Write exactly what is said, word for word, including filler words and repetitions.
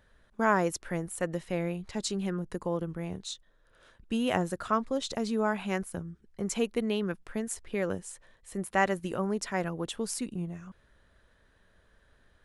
"Rise, Prince," said the fairy, touching him with the golden branch. "Be as accomplished as you are handsome, and take the name of Prince Peerless, since that is the only title which will suit you now."